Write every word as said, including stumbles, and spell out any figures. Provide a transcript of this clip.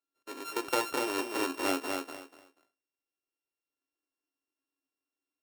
En este caso es el drag.